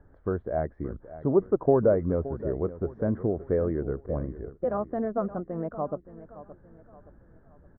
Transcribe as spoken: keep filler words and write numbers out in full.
First axiom. So what's the core diagnosis here? What's the central failure they're pointing to? It all centers on something they call the